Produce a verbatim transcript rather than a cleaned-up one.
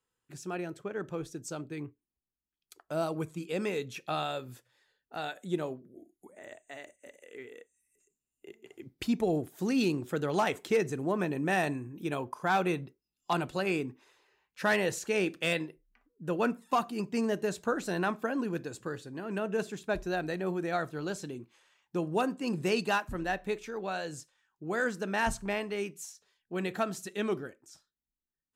somebody on Twitter posted something uh, with the image of, uh, you know, people fleeing for their life, kids and women and men, you know, crowded on a plane trying to escape. And the one fucking thing that this person, and I'm friendly with this person, no, no disrespect to them. They know who they are if they're listening. The one thing they got from that picture was, where's the mask mandates when it comes to immigrants?